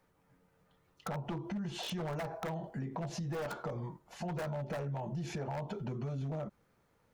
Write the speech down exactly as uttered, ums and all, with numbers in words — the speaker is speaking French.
Quant aux pulsions, Lacan les considère comme fondamentalement différentes de besoins.